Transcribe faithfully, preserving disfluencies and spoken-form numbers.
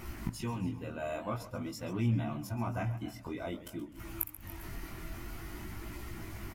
Missioonidele vastamise võime on sama tähtis kui I Q.